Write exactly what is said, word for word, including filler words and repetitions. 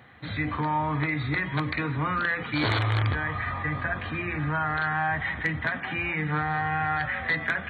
Com V G porque os moleque vai, senta que vai, senta que vai, senta